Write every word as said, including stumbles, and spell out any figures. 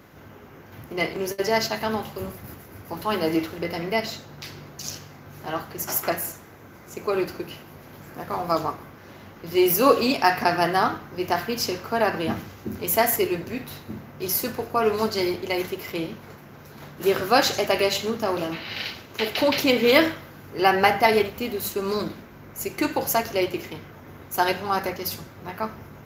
Il, a, il nous a dit à chacun d'entre nous. Pourtant, il a détruit le Beth Amikdash. Alors, qu'est-ce qui se passe? C'est quoi le truc? D'accord, on va voir. Vezoi akavana vetachlit shel kol abria. Et ça, c'est le but et ce pourquoi le monde il a été créé. L'irvosh et agashmut haolam. Pour conquérir la matérialité de ce monde. C'est que pour ça qu'il a été créé. Ça répond à ta question. D'accord?